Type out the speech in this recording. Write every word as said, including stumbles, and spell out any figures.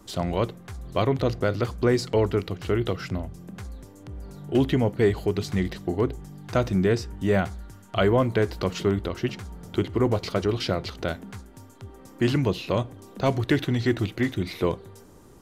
Сонгоод баруун талд байрлах Place Order товчлорыг товшно. Ultimo Pay хуудас нэгдэх бөгөөд та тэндээс Yeah, I want that товчлорыг товшиж төлбөрөө баталгаажуулах шаардлагатай. Бэлэн боллоо. Та бүтээгдэхүүнийхээ төлбөрийг төллөө.